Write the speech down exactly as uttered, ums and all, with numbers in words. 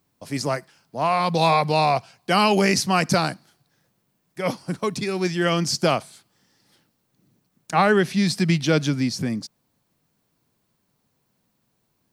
If he's like, blah, blah, blah, don't waste my time. Go, go deal with your own stuff. I refuse to be judge of these things.